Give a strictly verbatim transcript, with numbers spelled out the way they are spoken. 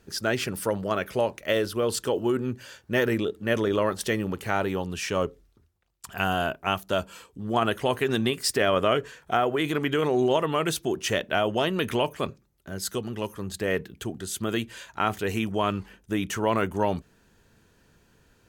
Nation from one o'clock as well. Scott Wooten, Natalie, Natalie Lawrence, Daniel McCarty on the show uh, after one o'clock. In the next hour, though, uh, we're going to be doing a lot of motorsport chat. Uh, Wayne McLaughlin, uh, Scott McLaughlin's dad, talked to Smithy after he won the Toronto Grand Prix.